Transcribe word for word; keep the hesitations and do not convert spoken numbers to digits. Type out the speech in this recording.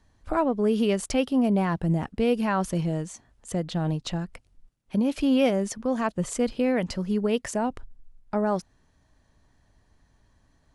"Probably he is taking a nap in that big house of his," said Johnny Chuck. "And if he is, we'll have to sit here until he wakes up, or else